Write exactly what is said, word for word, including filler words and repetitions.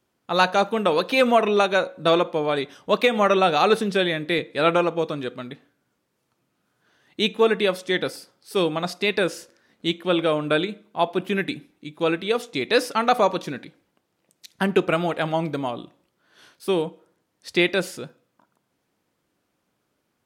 అలా కాకుండా ఒకే మోడల్ లాగా డెవలప్ అవ్వాలి, ఒకే మోడల్ లాగా ఆలోచించాలి అంటే ఎలా డెవలప్ అవుతాం చెప్పండి? Equality of status. సో మన స్టేటస్ ఈక్వల్గా ఉండాలి, opportunity, equality of status and of opportunity, and to promote among them all. So status